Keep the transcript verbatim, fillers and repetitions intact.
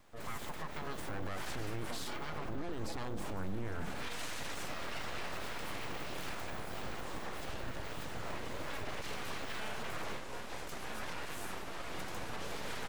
for about two weeks. I've been inside for a year.